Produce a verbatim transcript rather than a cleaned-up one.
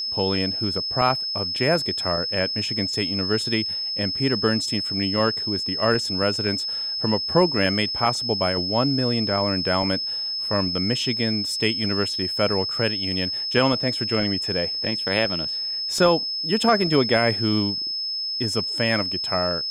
Polian, who's a prof of jazz guitar at Michigan State University, and Peter Bernstein from New York, who is the artist in residence from a program made possible by a one million dollars endowment from the Michigan State University Federal Credit Union. Gentlemen, thanks for joining me today. Thanks for having us. So you're talking to a guy who is a fan of guitar